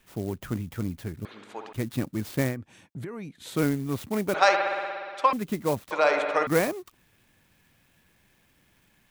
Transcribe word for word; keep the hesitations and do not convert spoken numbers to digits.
for twenty twenty-two. Looking forward to catching up with Sam very soon this morning. But hey, time to kick off today's program.